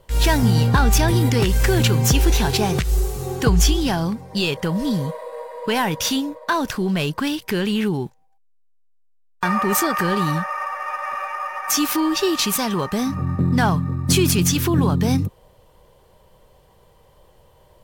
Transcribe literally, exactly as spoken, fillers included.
让你傲娇应对各种肌肤挑战。懂精油也懂你，维尔汀奥图玫瑰隔离乳。常不做隔离，肌肤一直在裸奔 ，No， 拒绝肌肤裸奔。